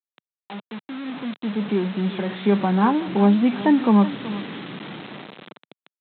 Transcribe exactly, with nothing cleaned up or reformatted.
Els que siguin constitutius d'infracció penal o es dicten com a